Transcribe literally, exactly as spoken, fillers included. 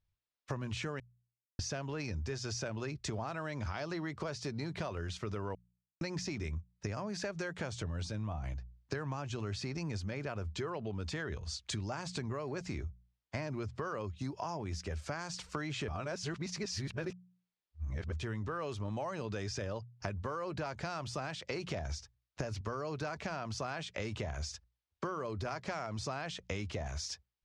From ensuring assembly and disassembly to honoring highly requested new colors for their award-winning seating, they always have their customers in mind. Their modular seating is made out of durable materials to last and grow with you. And with Burrow, you always get fast, free shipping. During Burrow's Memorial Day sale at burrow.com slash ACAST. That's burrow.com slash ACAST. burrow.com slash ACAST.